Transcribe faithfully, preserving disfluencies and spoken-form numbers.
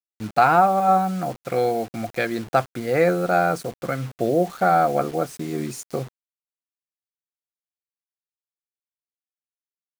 aventaban, otro como que avienta piedras, otro empuja o algo así he visto.